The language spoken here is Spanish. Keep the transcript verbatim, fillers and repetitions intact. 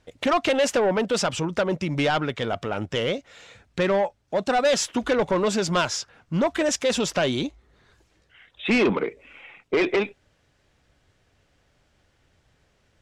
Creo que en este momento es absolutamente inviable que la plantee, pero otra vez, tú que lo conoces más, ¿no crees que eso está ahí? Sí, hombre. El, el...